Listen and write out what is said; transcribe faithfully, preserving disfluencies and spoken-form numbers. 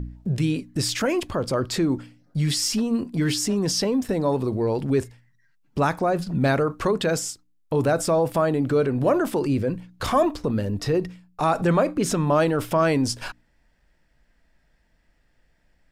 The the strange parts are too, you've seen, you're seeing the same thing all over the world with Black Lives Matter protests. Oh, that's all fine and good and wonderful even, complemented. Uh, there might be some minor fines.